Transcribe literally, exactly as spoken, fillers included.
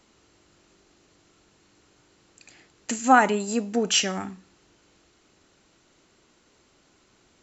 твари ебучего